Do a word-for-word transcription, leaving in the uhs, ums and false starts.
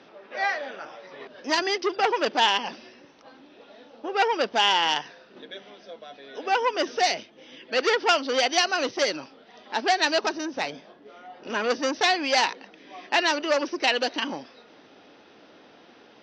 Nyame nti be hu me pa. Wo be hu me pa. Wo be hu me se. Me dey form so yade ama me se no. Afa na me kwasensan. Na me sensan wi a. Ana me dey wo musika ne be ka ho.